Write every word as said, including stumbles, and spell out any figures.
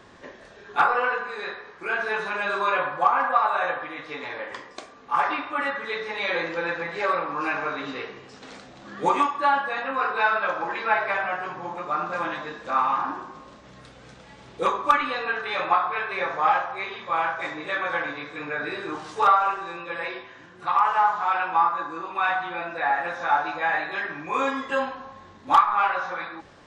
அவர்களுக்கு புரட்சியர் சொன்னது போல வாழ்வாதார பிரச்சனைகள், அடிப்படை பிரச்சனைகள் என்பதை பற்றி அவர் உணர்வதில்லை. ஒழுத்தான் தன்னும் ஒரு ஒளிவாய்க்கால் மட்டும் போட்டு வந்தவனுக்கு தான் எப்படி எங்களுடைய மக்களுடைய வாழ்க்கை வாழ்க்கை நிலைமைகள் இருக்கின்றது, எவ்வாறு எங்களை காலாகாலமாக விருமாற்றி வந்த அரசு அதிகாரிகள் மீண்டும் மாகாண சபைக்கு